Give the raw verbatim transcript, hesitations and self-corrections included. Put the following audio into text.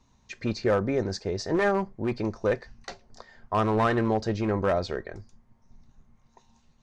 P T R B in this case, and now we can click on Align in Multigenome Browser again.